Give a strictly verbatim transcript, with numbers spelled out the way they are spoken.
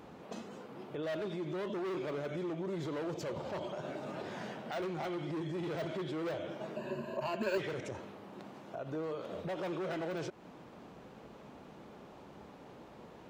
ilaa ninkii dooda weyn qabay haddii la gurigiisa loogu tago cali maxamed geedi iyo halka joogaan waxaa dhici karta haddii dhaqanka waxay noqonaysaa